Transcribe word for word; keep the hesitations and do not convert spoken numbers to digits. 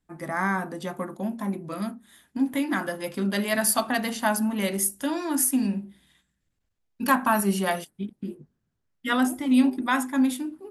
sagrada, de acordo com o Talibã, não tem nada a ver. Aquilo dali era só para deixar as mulheres tão assim incapazes de agir, e elas teriam que basicamente não